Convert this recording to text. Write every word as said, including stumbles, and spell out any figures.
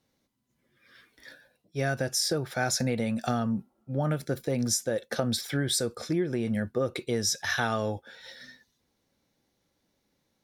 Yeah, that's so fascinating. Um, one of the things that comes through so clearly in your book is how